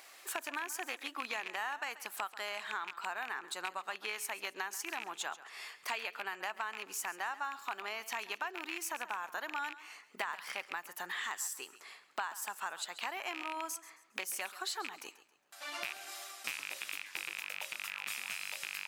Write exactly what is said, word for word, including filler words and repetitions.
فاطمه صادقی گوینده به اتفاق همکارانم جناب آقای سید نصیر مجاب تهیه کننده و نویسنده و خانم طیبه نوری صدا بردارمان در خدمتتان هستیم. با سفر و چکر امروز بسیار خوش آمدید.